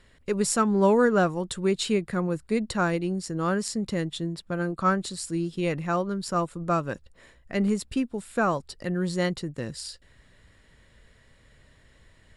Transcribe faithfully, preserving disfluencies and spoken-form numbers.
It was some lower level to which he had come with good tidings and honest intentions, but unconsciously he had held himself above it, and his people felt and resented this.